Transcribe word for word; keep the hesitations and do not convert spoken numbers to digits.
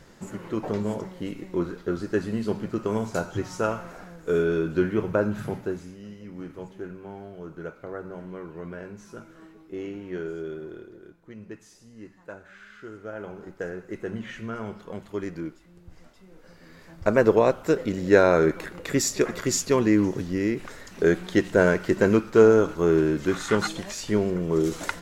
Plutôt tendance, qui, aux, aux États-Unis, ils ont plutôt tendance à appeler ça euh, de l'urban fantasy ou éventuellement euh, de la paranormal romance. Et euh, Queen Betsy est à cheval, est à, est à mi-chemin entre, entre les deux. À ma droite, il y a euh, Christian, Christian Léourier, euh, qui, est un, qui est un auteur euh, de science-fiction euh,